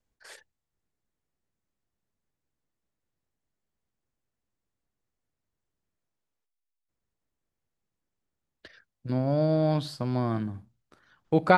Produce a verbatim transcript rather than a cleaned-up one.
Nossa, mano. O